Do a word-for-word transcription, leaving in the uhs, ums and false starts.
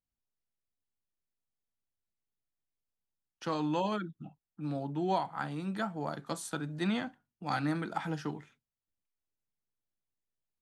شاء الله الموضوع هينجح وهيكسر الدنيا وهنعمل احلى شغل.